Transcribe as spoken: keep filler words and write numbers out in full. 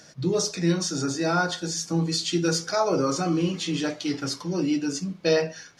Duas crianças asiáticas estão vestidas calorosamente em jaquetas coloridas em pé